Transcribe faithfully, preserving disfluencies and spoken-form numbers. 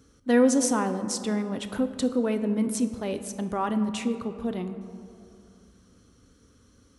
There was a silence, during which Cook took away the mincy plates and brought in the treacle pudding.